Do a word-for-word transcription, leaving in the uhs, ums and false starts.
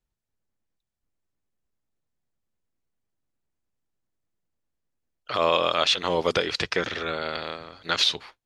اه عشان هو بدأ يفتكر آه، نفسه.